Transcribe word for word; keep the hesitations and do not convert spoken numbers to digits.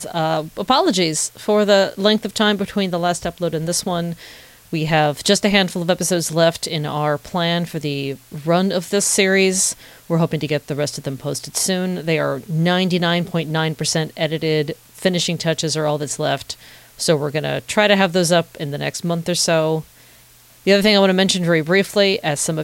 Uh, apologies for the length of time between the last upload and this one. We have just a handful of episodes left in our plan for the run of this series. We're hoping to get the rest of them posted soon. They are ninety-nine point nine percent edited. Finishing touches are all that's left. So we're going to try to have those up in the next month or so. The other thing I want to mention very briefly, as some of